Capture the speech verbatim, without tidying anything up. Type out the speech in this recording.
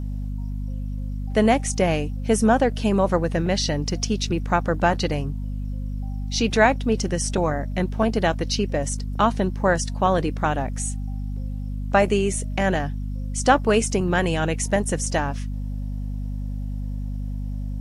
The next day, his mother came over with a mission to teach me proper budgeting. She dragged me to the store and pointed out the cheapest, often poorest quality products. Buy these, Anna. Stop wasting money on expensive stuff.